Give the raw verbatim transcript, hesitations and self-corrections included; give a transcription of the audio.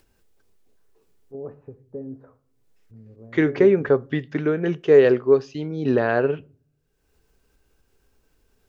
Uy, es extenso. Muy Creo que hay un redentor. capítulo en el que hay algo similar,